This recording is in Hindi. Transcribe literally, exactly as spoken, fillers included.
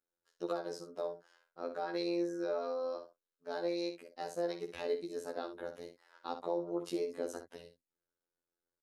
तो गाने सुनता हूँ। गाने गाने एक ऐसा है ना कि थेरेपी जैसा काम करते हैं, आपका मूड चेंज कर सकते हैं।